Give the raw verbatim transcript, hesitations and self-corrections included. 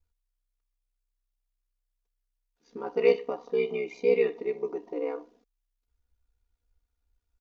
смотреть последнюю серию три богатыря